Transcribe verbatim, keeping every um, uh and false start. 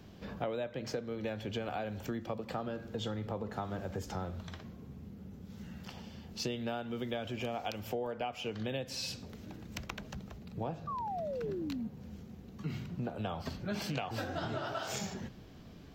All right, with that being said, moving down to agenda item three, public comment. Is there any public comment at this time? Seeing none, moving down to agenda item four, adoption of minutes. What? No, no, no.